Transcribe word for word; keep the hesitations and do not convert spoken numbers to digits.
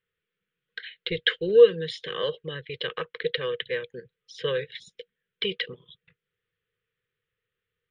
Die Truhe müsste auch mal wieder abgetaut werden, seufzt Dietmar.